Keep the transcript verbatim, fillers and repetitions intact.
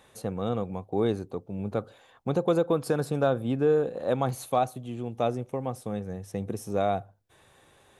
semana, alguma coisa, tô com muita, muita coisa acontecendo assim da vida, é mais fácil de juntar as informações, né? Sem precisar